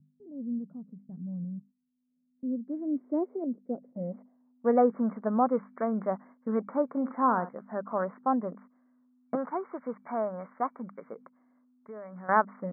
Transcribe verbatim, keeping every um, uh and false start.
Leaving the cottage that morning, he had given certain instructions relating to the modest stranger who had taken charge of her correspondence, in case of his paying a second visit during her absence.